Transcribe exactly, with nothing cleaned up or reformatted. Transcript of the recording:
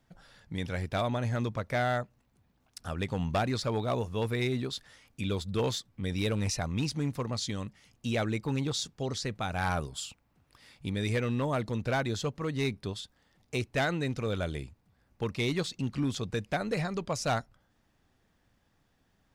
Mientras estaba manejando para acá, hablé con varios abogados, dos de ellos, y los dos me dieron esa misma información y hablé con ellos por separados. Y me dijeron, no, al contrario, esos proyectos están dentro de la ley, porque ellos incluso te están dejando pasar